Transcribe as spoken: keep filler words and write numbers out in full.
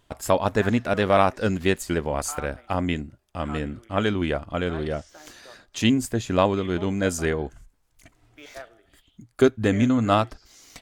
sau a devenit adevărat în viețile voastre. Amin. Amin. Aleluia. Aleluia. Cinste și laudă lui Dumnezeu. Cât de minunat